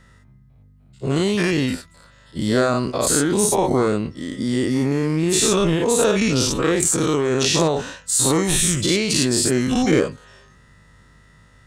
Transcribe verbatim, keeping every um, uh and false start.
Нет, я абсолютно спокоен. И все мне просто обидно, что проект, с которого я начинал свою деятельность на ютубе,